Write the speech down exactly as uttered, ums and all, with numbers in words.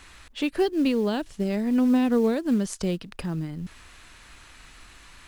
She couldn't be left there, no matter where the mistake had come in.